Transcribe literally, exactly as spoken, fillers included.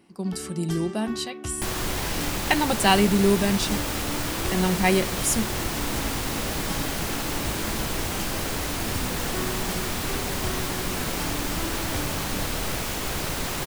Je komt voor die loopbaanchecks. En dan betaal je die loopbaancheck. En dan ga je op zoek.